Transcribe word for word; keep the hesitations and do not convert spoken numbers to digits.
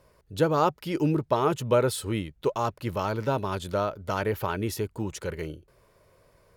جب آپ کی عمر پانچ برس ہوئی تو آپ کی والدہ ماجدہ دارِ فانی سے کوچ کر گئیں۔